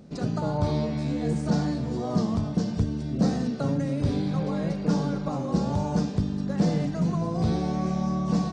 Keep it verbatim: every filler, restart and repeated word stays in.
จะต้องเขียนสายหัวแหวนตรงนี้เอาไว้ก่อนเปล่า